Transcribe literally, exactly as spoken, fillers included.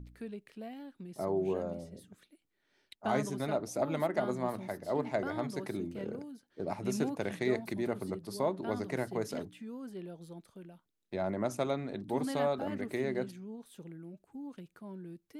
كل كلير مي سون او جامي سيسوفلي. عايز ان انا بس قبل ما ارجع لازم اعمل حاجه. اول حاجه همسك ال- الاحداث التاريخيه الكبيره في الاقتصاد واذاكرها كويس قوي. يعني مثلا البورصه الامريكيه جت